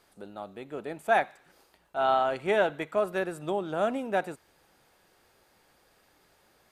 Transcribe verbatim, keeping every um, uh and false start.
will not be good. In fact, uh, here because there is no learning that is